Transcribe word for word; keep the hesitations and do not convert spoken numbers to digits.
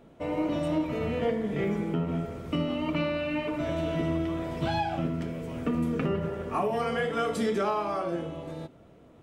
I wanna make love to you, darling.